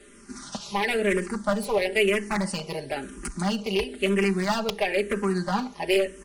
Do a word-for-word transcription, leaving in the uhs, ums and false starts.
மாணவர்களுக்கு பரிசு வழங்க ஏற்பாடு செய்திருந்தான். மைதிலி எங்களை விழாவுக்கு அழைத்த பொழுதுதான் அதை